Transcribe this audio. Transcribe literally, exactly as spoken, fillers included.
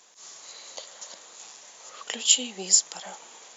включи визбора